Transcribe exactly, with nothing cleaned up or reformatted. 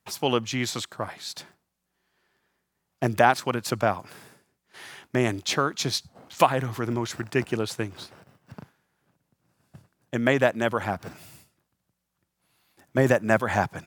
gospel of Jesus Christ. And that's what it's about. Man, churches fight over the most ridiculous things. And may that never happen. May that never happen.